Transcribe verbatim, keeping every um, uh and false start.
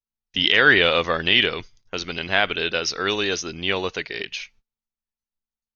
The area of Arnedo has been inhabited as early as the Neolithic age.